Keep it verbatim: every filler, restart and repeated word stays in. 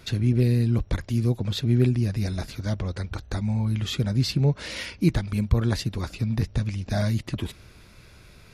se viven los partidos, cómo se vive el día a día en la ciudad. Por lo tanto, estamos ilusionadísimos y también por la situación de estabilidad institucional.